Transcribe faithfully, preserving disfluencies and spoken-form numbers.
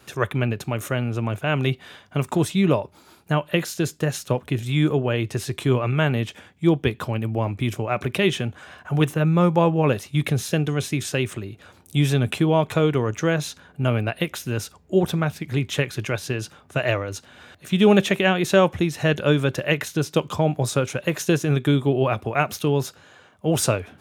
to recommend it to my friends and my family, and of course you lot. Now, Exodus Desktop gives you a way to secure and manage your Bitcoin in one beautiful application, and with their mobile wallet, you can send and receive safely using a Q R code or address, knowing that Exodus automatically checks addresses for errors. If you do want to check it out yourself, please head over to exodus dot com or search for Exodus in the Google or Apple app stores. Also,